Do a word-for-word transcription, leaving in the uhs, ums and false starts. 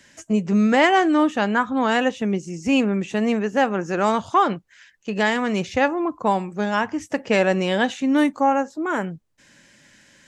נדמה לנו שאנחנו אלה שמזיזים ומשנים וזה, אבל זה לא נכון. כי גם אם אני אשב במקום ורק אסתכל, אני אראה שינוי כל הזמן.